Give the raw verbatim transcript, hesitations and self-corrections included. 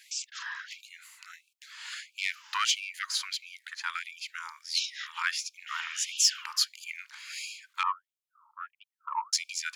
Ihre deutschen Wachstumsmedikamente leider nicht mehr so leicht in einem Sitz zu gehen. Sie dieser